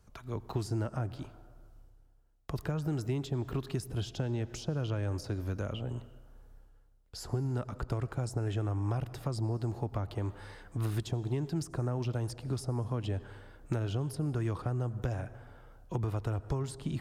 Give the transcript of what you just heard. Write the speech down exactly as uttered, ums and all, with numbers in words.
tego kuzyna Agi. Pod każdym zdjęciem krótkie streszczenie przerażających wydarzeń. Słynna aktorka znaleziona martwa z młodym chłopakiem w wyciągniętym z kanału żerańskiego samochodzie należącym do Johana B., obywatela Polski i